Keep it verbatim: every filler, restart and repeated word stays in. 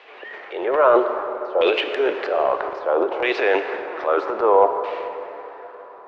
In you run. Throw the good dog. Throw the treat in. Close the door.